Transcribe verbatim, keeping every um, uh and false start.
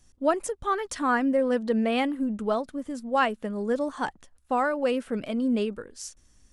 Once upon a time there lived a man who dwelt with his wife in a little hut, far away from any neighbors.